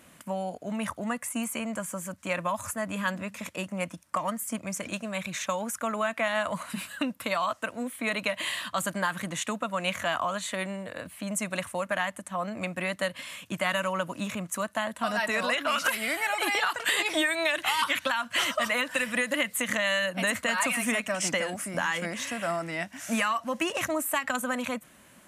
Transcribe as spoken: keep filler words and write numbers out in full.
die um mich herum waren. Also die Erwachsenen, die haben wirklich irgendwie die ganze Zeit müssen irgendwelche Shows schauen und Theateraufführungen. Also dann einfach in der Stube, wo ich alles schön fein säuberlich vorbereitet habe. Mein Bruder in der Rolle, die ich ihm zuteilt habe, oh, natürlich. Ist er jünger oder älter? Ja, jünger. Ah. Ich glaube, ein älterer Bruder hat sich äh, nicht zur Verfügung gestellt. Nein. Da nie. Ja, wobei ich muss sagen, also wenn ich jetzt